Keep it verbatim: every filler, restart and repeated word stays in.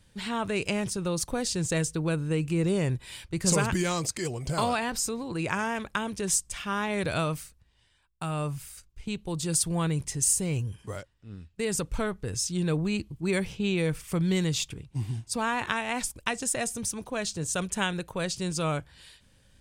how they answer those questions as to whether they get in. Because so it's I, beyond skill and talent. Oh, absolutely. I'm I'm just tired of of people just wanting to sing. Right. Mm. There's a purpose. You know, we we're here for ministry. Mm-hmm. So I I ask I just ask them some questions. Sometimes the questions are,